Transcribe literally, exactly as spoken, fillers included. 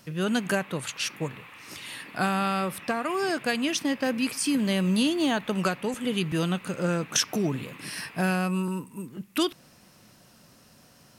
ребенок готов к школе. Второе, конечно, это объективное мнение о том, готов ли ребенок к школе. Тут